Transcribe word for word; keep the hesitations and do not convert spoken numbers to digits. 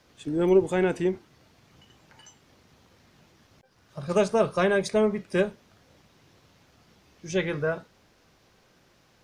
Şimdi ben bunu bir kaynatayım. Arkadaşlar kaynak işlemi bitti. Şu şekilde